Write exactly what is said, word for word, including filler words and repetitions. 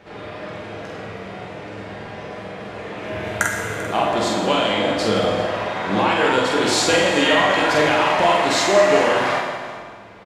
Opposite way, that's a liner that's going to stay in the yard and take a hop off the scoreboard.